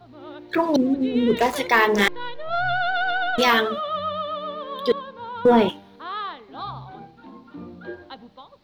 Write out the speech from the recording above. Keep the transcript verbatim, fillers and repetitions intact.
พรุ่งนี้หยุดราชการนะยังหยุดด้วย